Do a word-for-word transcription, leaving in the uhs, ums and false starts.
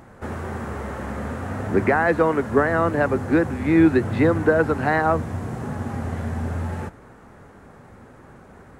The guys on the ground have a good view that Jim doesn't have.